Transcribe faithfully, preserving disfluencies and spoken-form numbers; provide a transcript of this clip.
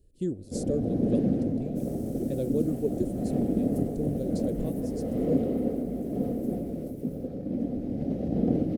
Here was a startling development indeed, and I wondered what difference it would make from Thorndike's hypothesis of the